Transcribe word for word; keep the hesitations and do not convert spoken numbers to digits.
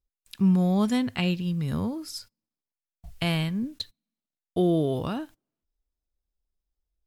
more than eighty mils and or